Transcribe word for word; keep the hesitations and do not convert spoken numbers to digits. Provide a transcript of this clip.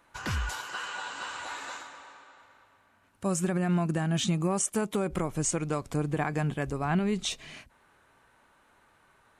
Pozdravljam mog današnjeg gosta, to je profesor doktor Dragan Radovanović,